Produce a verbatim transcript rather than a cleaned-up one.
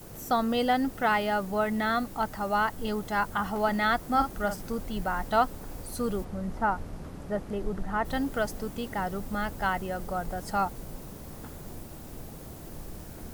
सम्मेलन प्राय वर्णाम अथवा एउटा आह्वानात्मक प्रस्तुतिबाट सुरु हुन्छ जसले उद्घाटन प्रस्तुतिका रूपमा कार्य गर्दछ।